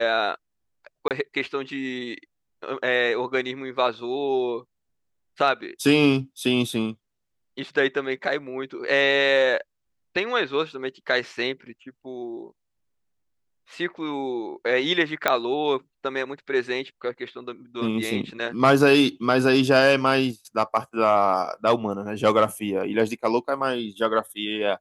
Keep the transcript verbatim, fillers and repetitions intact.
É, questão de é, organismo invasor, sabe? Sim, sim, sim. Isso daí também cai muito. É, tem umas outras também que cai sempre, tipo ciclo, é, ilhas de calor, também é muito presente por causa da questão do, do Sim, sim. ambiente, né? Mas aí, mas aí já é mais da parte da, da humana, né? Geografia. Ilhas de Caloca é mais geografia